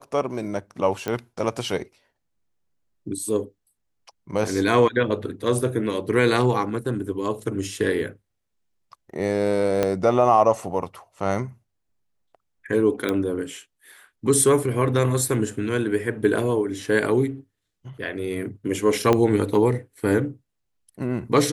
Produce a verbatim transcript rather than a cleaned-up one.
اكتر من انك لو شربت ثلاثة شاي. بالظبط. يعني بس القهوة ليها أضرار، أنت قصدك إن أضرار القهوة عامة بتبقى أكتر من الشاي يعني. آه، ده اللي انا اعرفه برضو، فاهم. حلو الكلام ده يا باشا. بص بقى، في الحوار ده أنا أصلا مش من النوع اللي بيحب القهوة والشاي قوي، يعني مش بشربهم يعتبر، فاهم. امم. بشرب